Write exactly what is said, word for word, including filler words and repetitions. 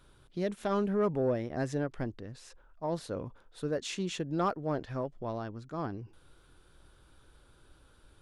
He had found her a boy as an apprentice, also so that she should not want help while I was gone.